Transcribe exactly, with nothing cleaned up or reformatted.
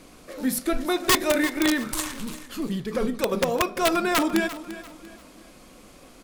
Biscuit मिलती करी cream मीठे का लिंक का बतावत कालने होती है।